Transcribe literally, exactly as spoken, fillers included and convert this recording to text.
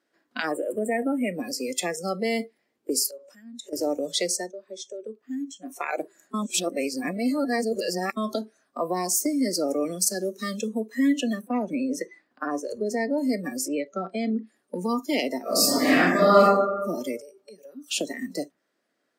اعضای گذرگاه مرزی چذابه بیست و پنج هزار و ششصد و هشتاد و پنج نفر، شعبه زمینه غذا گذراق و سه هزار و نهصد و پنجاه و پنج نفر نیز از گذرگاه مرزی قائم واقع در استان انبار وارد عراق شدند.